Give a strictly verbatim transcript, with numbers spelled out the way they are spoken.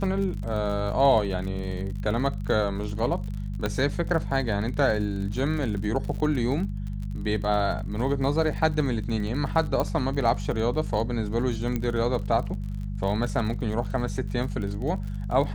اه يعني كلامك آه، مش غلط. بس هي الفكرة في حاجة، يعني انت الجيم اللي بيروحوا كل يوم بيبقى من وجهة نظري حد من الاتنين، يا اما حد اصلا ما بيلعبش رياضة فهو بالنسبة له الجيم دي الرياضة بتاعته، فهو مثلا ممكن يروح خمس ست ايام في الاسبوع، او